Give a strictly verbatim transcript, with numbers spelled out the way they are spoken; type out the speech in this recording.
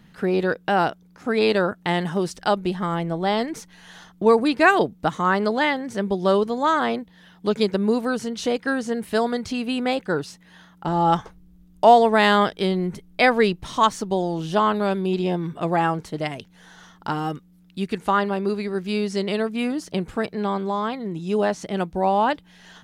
creator, uh, creator and host of Behind the Lens, where we go behind the lens and below the line, looking at the movers and shakers and film and T V makers, uh, all around in every possible genre medium around today. Um, you can find my movie reviews and interviews in print and online in the U S and abroad.